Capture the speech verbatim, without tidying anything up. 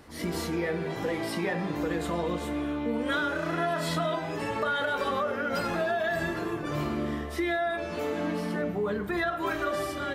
Si siempre y siempre sos una razón para volver, siempre se vuelve a Buenos Aires.